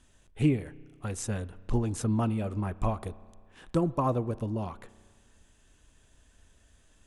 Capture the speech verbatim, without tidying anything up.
"Here," I said, pulling some money out of my pocket. "Don't bother with the lock."